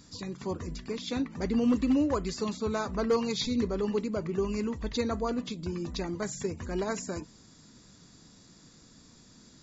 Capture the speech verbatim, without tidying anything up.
Center for Education badi mumudimu wadi sonsola balonge shini balombo di babilongelu pachena bwalu chidi chambase kalasa